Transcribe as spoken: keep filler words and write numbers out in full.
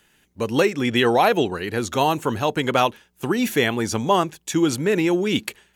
But lately, the arrival rate has gone from helping about three families a month to as many a week.